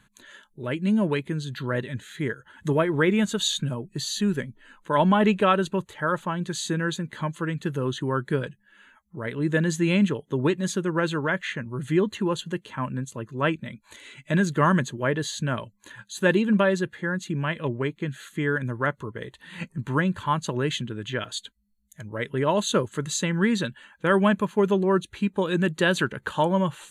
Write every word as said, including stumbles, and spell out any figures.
Lightning awakens dread and fear. The white radiance of snow is soothing, for Almighty God is both terrifying to sinners and comforting to those who are good. Rightly then is the angel, the witness of the resurrection, revealed to us with a countenance like lightning, and his garments white as snow, so that even by his appearance he might awaken fear in the reprobate, and bring consolation to the just. And rightly also, for the same reason, there went before the Lord's people in the desert a column of